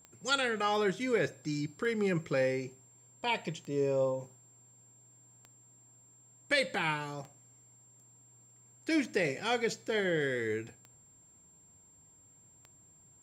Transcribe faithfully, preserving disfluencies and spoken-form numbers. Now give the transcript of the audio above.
one hundred dollars U S D, premium play, package deal, PayPal, Tuesday, August third.